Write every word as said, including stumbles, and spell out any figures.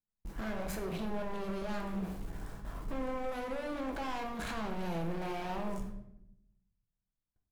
อ่านหนังสือพิมพ์วันนี้หรือยังอืมในเรื่องมันกลายเป็นข่าวใหญ่ไปแล้ว